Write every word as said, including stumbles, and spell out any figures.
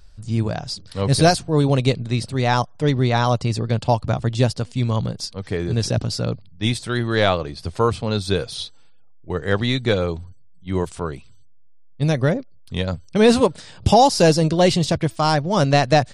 the U S Okay. And so that's where we want to get into these three al- three realities that we're going to talk about for just a few moments okay, in this episode. These three realities. The first one is this. Wherever you go, you are free. Isn't that great? Yeah. I mean, this is what Paul says in Galatians chapter five one, that, that